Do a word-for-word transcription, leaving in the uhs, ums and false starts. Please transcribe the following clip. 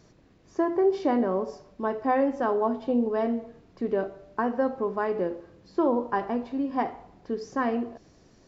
certain channels my parents are watching went to the other provider so I actually had to sign